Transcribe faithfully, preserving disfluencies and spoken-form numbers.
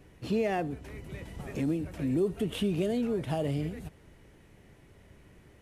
ये आप I mean लोग तो ठीक है ना जो उठा रहे हैं।